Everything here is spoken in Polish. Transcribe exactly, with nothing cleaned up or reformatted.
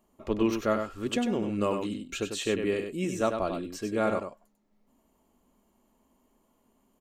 na poduszkach, wyciągnął nogi przed siebie i zapalił cygaro.